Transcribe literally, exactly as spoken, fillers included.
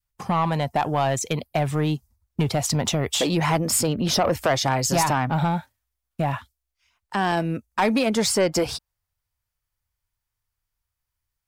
prominent that was in every New Testament church. But you hadn't seen, you saw it with fresh eyes this yeah, time. Uh-huh. Yeah. Um, I'd be interested to hear